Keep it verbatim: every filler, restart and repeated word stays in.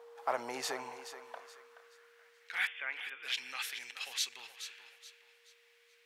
are amazing. God, I thank you that there's nothing impossible